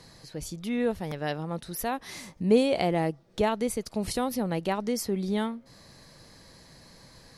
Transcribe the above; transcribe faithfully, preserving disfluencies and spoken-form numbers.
ce soit si dur, enfin il y avait vraiment tout ça, mais elle a gardé cette confiance et on a gardé ce lien